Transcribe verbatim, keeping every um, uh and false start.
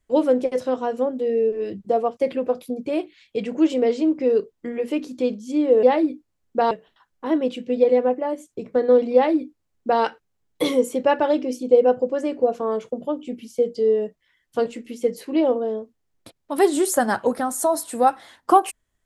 gros vingt-quatre heures avant de d'avoir peut-être l'opportunité. Et du coup, j'imagine que le fait qu'il t'ait dit euh, y aille, bah ah mais tu peux y aller à ma place et que maintenant il y aille, bah c'est pas pareil que s'il t'avait pas proposé quoi. Enfin, je comprends que tu puisses être euh, enfin que tu puisses être saoulé en vrai, hein. En fait, juste, ça n'a aucun sens, tu vois. Quand